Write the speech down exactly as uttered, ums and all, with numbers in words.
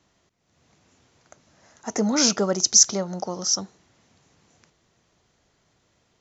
а ты можешь говорить писклявым голосом